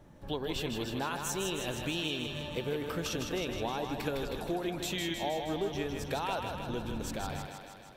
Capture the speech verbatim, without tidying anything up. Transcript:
Exploration was not seen as being a very Christian thing. Why? Because according to all religions, God lived in the sky.